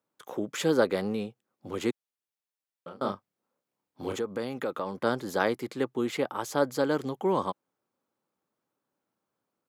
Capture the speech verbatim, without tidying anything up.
खुबश्या जाग्यांनी म्हजें ना. म्हज्या बँक अकावंटांत जाय तितले पयशे आसात जाल्यार नकळो हांव